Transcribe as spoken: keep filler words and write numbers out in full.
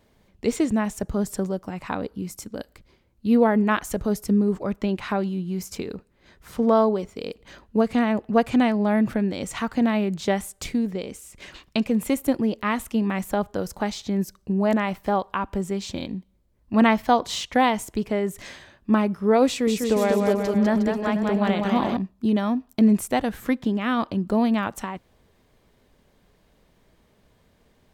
This is not supposed to look like how it used to look. You are not supposed to move or think how you used to. Flow with it. What can I, what can I learn from this? How can I adjust to this? And consistently asking myself those questions when I felt opposition, when I felt stress because my grocery store looked nothing, nothing like, like the one at home, home, you know? And instead of freaking out and going outside,